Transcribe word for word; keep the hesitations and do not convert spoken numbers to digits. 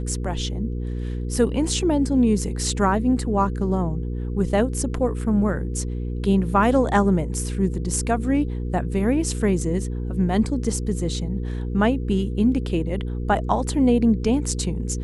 expression. So instrumental music striving to walk alone, without support from words, gained vital elements through the discovery that various phases of mental disposition might be indicated by alternating dance tunes